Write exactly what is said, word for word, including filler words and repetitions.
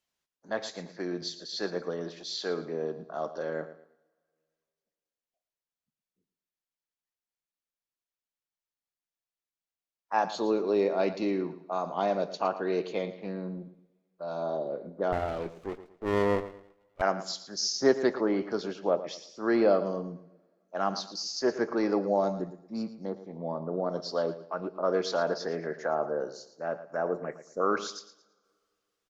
Mexican food specifically is just so good out there. Absolutely, I do. Um, I am a Taqueria Cancun uh, guy for sure. And I'm specifically because there's what there's three of them, and I'm specifically the one, the deep mission one, the one that's like on the other side of Cesar Chavez. That that was my first.